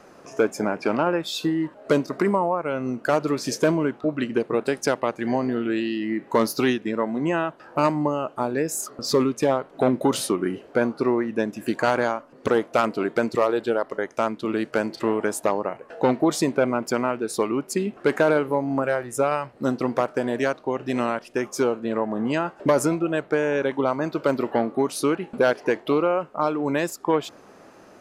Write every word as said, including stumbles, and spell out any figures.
entității naționale și pentru prima oară în cadrul sistemului public de protecție a patrimoniului construit din România am ales soluția concursului pentru identificarea proiectantului, pentru alegerea proiectantului pentru restaurare. Concurs internațional de soluții pe care îl vom realiza într-un parteneriat cu Ordinul Arhitecților din România, bazându-ne pe regulamentul pentru concursuri de arhitectură al UNESCO.